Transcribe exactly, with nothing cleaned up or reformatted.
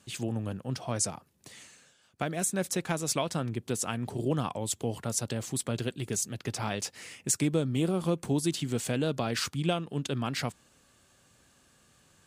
Wohnungen und Häuser. Beim ersten F C Kaiserslautern gibt es einen Corona-Ausbruch, das hat der Fußball-Drittligist mitgeteilt. Es gebe mehrere positive Fälle bei Spielern und im Mannschafts